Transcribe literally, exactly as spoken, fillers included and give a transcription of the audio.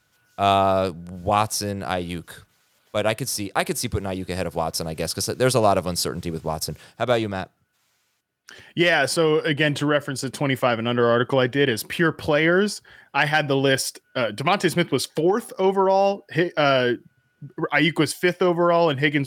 Uh, Watson, Ayuk. But I could see I could see putting Ayuk ahead of Watson, I guess, because there's a lot of uncertainty with Watson. How about you, Matt? Yeah, so again, to reference the twenty-five and under article I did is pure players. I had the list. Uh, Devontae Smith was fourth overall. Uh, Ayuk was fifth overall, and Higgins